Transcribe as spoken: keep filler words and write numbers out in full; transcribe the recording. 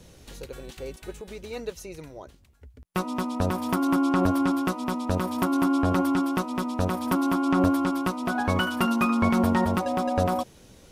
instead of any fades, which will be the end of Season one.